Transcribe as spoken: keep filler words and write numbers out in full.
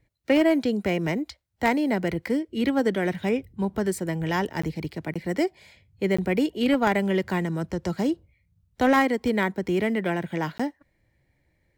Parenting payment தனிநபருக்கு இருபது டாலர்கள் முப்பது சதங்களால் அதிகரிக்கப்படுகிறது. இதன்படி இரு வாரங்களுக்கான மொத்த தொகை தொள்ளாயிரத்தி நாற்பத்தி இரண்டு டாலர்களாக